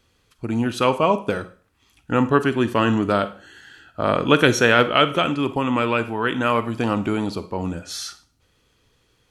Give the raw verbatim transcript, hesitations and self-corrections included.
putting yourself out there. And I'm perfectly fine with that. Uh, like I say, I've, I've gotten to the point in my life where right now everything I'm doing is a bonus.